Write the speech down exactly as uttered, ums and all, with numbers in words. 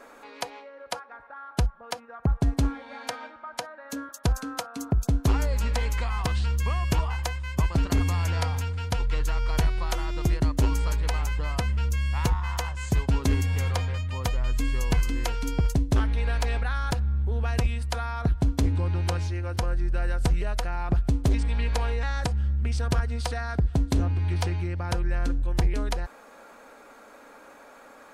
Aí, D J Caos, vambora, vamos trabalhar, porque jacaré parado vira bolsa de madame. Ah, se o boleteiro nem pudesse ouvir. Aqui na quebrada, o baile estrala, e quando nós chega as bandidas já se acaba. Diz que me conhece, me chama de chefe, só porque cheguei barulhando com milhões de...